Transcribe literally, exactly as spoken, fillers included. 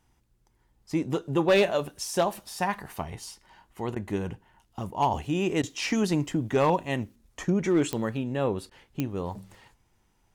See, the, the way of self-sacrifice for the good of all. He is choosing to go and to Jerusalem where he knows he will